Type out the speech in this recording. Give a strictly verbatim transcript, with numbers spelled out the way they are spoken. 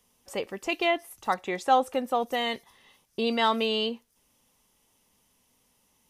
website for tickets, talk to your sales consultant, email me.